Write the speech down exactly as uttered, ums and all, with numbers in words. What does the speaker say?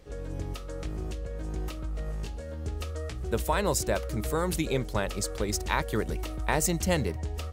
The final step confirms the implant is placed accurately, as intended,